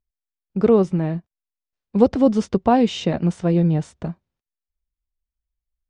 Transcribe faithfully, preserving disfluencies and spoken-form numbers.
Грозная. Вот-вот заступающая на свое место.